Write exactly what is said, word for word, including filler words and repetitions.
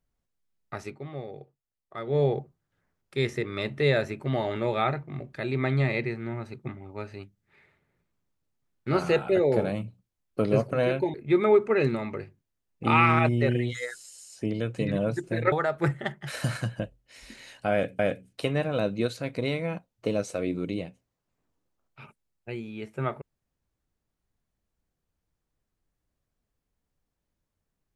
así como algo que se mete así como a un hogar, como qué alimaña eres, ¿no? Así como algo así. No sé, Ah, pero caray. Pues le se voy a escucha poner. como... Yo me voy por el nombre. Ah, te Y ríes. sí le Y dice atinaste. perro ahora, pues. A ver, a ver. ¿Quién era la diosa griega de la sabiduría? Ay, este me acuerdo.